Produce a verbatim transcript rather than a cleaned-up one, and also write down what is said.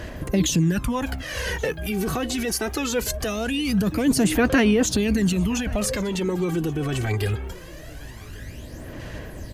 Action Network i wychodzi więc na to, że w teorii do końca świata i jeszcze jeden dzień dłużej Polska będzie mogła wydobywać węgiel.